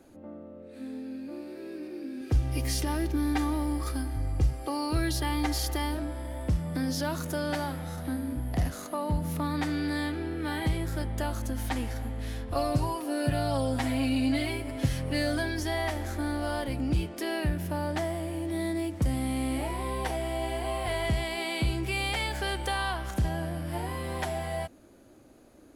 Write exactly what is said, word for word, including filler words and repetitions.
Ik sluit mijn ogen, hoor zijn stem, een zachte lach, een echo van hem. Mijn gedachten vliegen overal heen. Ik wil hem zeggen wat ik niet durf alleen. En ik denk in gedachten.